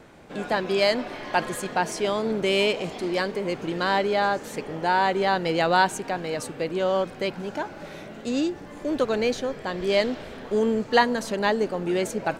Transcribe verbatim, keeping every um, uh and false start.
Y también participación de estudiantes de primaria, secundaria, media básica, media superior, técnica, y junto con ello también un plan nacional de convivencia y participación.